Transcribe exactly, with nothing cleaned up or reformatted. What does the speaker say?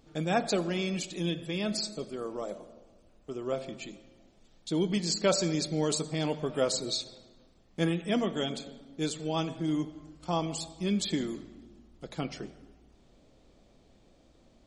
And that's arranged in advance of their arrival for the refugee. So we'll be discussing these more as the panel progresses. And an immigrant is one who comes into a country.